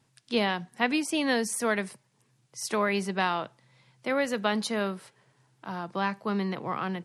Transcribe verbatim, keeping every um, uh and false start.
Yeah. Have you seen those sort of stories about, there was a bunch of uh, black women that were on a